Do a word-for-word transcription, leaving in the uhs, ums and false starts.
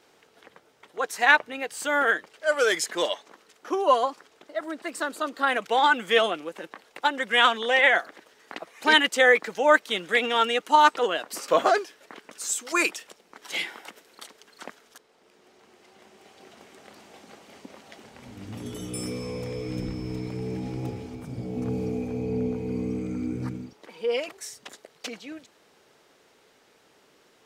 What's happening at CERN? Everything's cool. Cool? Everyone thinks I'm some kind of Bond villain with an underground lair. A planetary Kevorkian bringing on the apocalypse. Bond? Sweet. Damn. Higgs, did you